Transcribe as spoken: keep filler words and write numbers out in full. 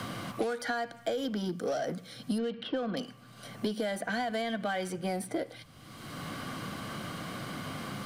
or type A B blood, you would kill me because I have antibodies against it.